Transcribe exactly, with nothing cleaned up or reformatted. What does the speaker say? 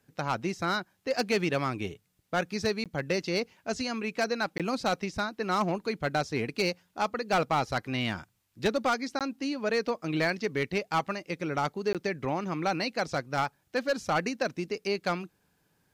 ਤੁਹਾਡੀ ਸਾਂ ਤੇ ਅੱਗੇ ਵੀ ਰਵਾਂਗੇ। ਪਰ ਕਿਸੇ ਵੀ ਫੱਡੇ 'ਚ ਅਸੀਂ ਅਮਰੀਕਾ ਦੇ ਨਾ ਪਹਿਲੋਂ ਸਾਥੀ ਸਾਂ ਤੇ ਨਾ ਹੁਣ ਕੋਈ ਫੱਡਾ ਸੇੜ ਕੇ ਆਪਣੇ ਗਲ ਪਾ ਸਕਨੇ ਆ। ਜਦੋਂ ਪਾਕਿਸਤਾਨ ਤੀਹ ਵਰੇ ਤੋਂ ਇੰਗਲੈਂਡ 'ਚ ਬੈਠੇ ਆਪਣੇ ਇੱਕ ਲੜਾਕੂ ਦੇ ਉੱਤੇ ਡਰੋਨ ਹਮਲਾ ਨਹੀਂ ਕਰ ਸਕਦਾ ਤੇ ਫਿਰ ਸਾਡੀ ਧਰਤੀ ਤੇ ਇਹ ਕੰਮ